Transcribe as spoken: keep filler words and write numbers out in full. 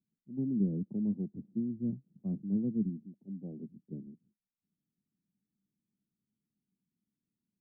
Uma mulher com uma roupa cinza faz malabarismo com bolas de ténis.